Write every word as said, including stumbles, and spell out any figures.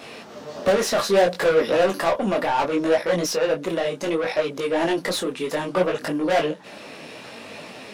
bari shakhsiyaadka xilalka u magacaabay madaxweyne Saciid Cabdullaahi Dani waxay deegaanaan ka soo jeedaan gobolka Nugaal